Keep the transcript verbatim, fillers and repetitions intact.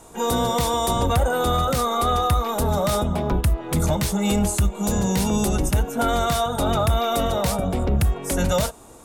باورم میخوام تو این سکوتتم صدا